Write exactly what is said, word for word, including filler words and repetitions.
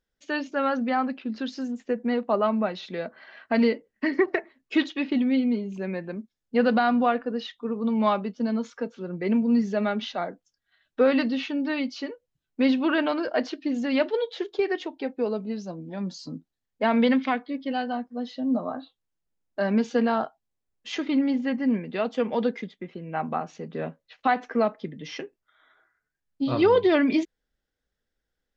İster istemez bir anda kültürsüz hissetmeye falan başlıyor. Hani kült bir filmi mi izlemedim? Ya da ben bu arkadaşlık grubunun muhabbetine nasıl katılırım? Benim bunu izlemem şart. Böyle düşündüğü için mecburen onu açıp izliyor. Ya bunu Türkiye'de çok yapıyor olabiliriz ama biliyor musun? Yani benim farklı ülkelerde arkadaşlarım da var. Ee, mesela şu filmi izledin mi diyor. Atıyorum o da kült bir filmden bahsediyor. Fight Club gibi düşün. Yo Anladım. diyorum